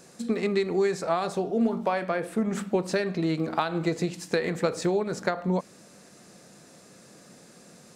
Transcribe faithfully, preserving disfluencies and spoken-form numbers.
in den U S A so um und bei bei fünf Prozent liegen angesichts der Inflation. Es gab nur